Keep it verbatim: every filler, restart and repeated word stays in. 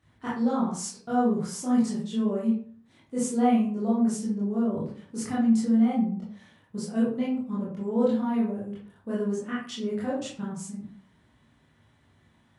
At last, oh, sight of joy! This lane, the longest in the world, was coming to an end, was opening on a broad high road where there was actually a coach passing.